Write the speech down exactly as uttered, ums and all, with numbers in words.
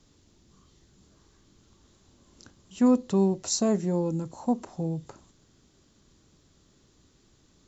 ютуб совенок хоп хоп